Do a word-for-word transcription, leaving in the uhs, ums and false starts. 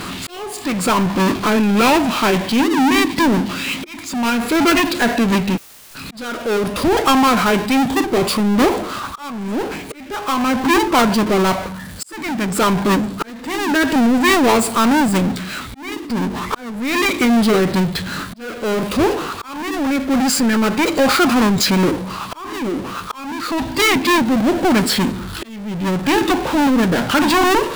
First example, I love hiking, me too. It's my favorite activity. যার অর্থ আমার hiking খুব পছন্দ, আমিও, এটা আমার প্রিয় কার্যকলাপ। Second example, I think that movie was amazing. Me too. I really enjoyed it. যার অর্থ আমি মনে করি সিনেমাটি অসাধারণ ছিল, আমিও, আমি সত্যি এটি উপভোগ করেছি। এই ভিডিওটি ততক্ষণ ধরে দেখার জন্য